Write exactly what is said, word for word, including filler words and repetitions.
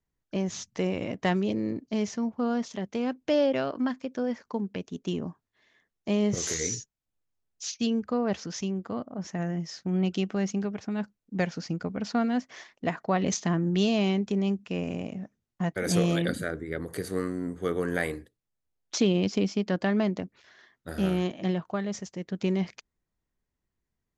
Este, también es un juego de estrategia, pero más que todo es competitivo. Ok. Es cinco versus cinco, o sea, es un equipo de cinco personas versus cinco personas, las cuales también tienen que... a- Pero eso, eh, o sea, digamos que es un juego online. sí, sí, sí, totalmente. Ajá. Eh, en los cuales este, tú tienes